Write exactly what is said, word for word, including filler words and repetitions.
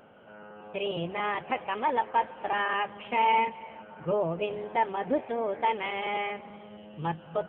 Srinath कमलपत्राक्ष Govind Madhusudan मत्पुत्र